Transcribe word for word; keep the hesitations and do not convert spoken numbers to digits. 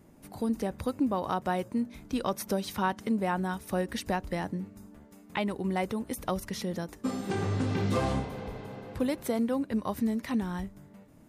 aufgrund der Brückenbauarbeiten die Ortsdurchfahrt in Werna voll gesperrt werden. Eine Umleitung ist ausgeschildert. Politsendung im offenen Kanal.